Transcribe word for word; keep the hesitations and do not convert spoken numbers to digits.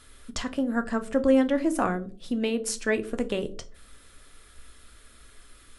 Tucking her comfortably under his arm, he made straight for the gate.